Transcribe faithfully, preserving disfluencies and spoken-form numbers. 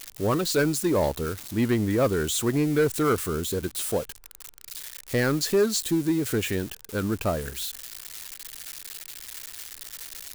One ascends the altar, leaving the others swinging their thurifers at its foot, hands his to the officiant, and retires.